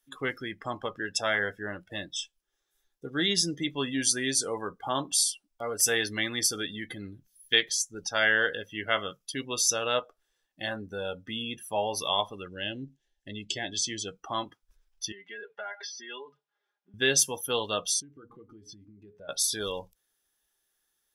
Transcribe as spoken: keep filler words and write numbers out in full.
quickly pump up your tire if you're in a pinch. The reason people use these over pumps, I would say, is mainly so that you can fix the tire if you have a tubeless setup and the bead falls off of the rim and you can't just use a pump to get it back sealed. This will fill it up super quickly so you can get that seal.